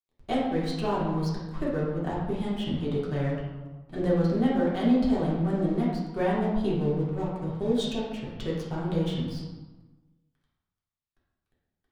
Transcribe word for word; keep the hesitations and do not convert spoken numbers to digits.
Every stratum was a-quiver with apprehension, he declared, and there was never any telling when the next grand upheaval would rock the whole structure to its foundations.